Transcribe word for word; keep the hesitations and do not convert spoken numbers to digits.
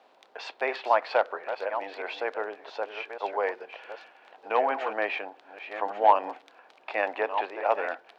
space-like separated. That means they're separated in such a way that no information from one can get to the other